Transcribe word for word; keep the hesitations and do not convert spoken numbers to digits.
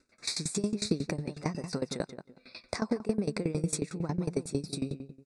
时间是一个伟大的作者，他会给每个人写出完美的结局，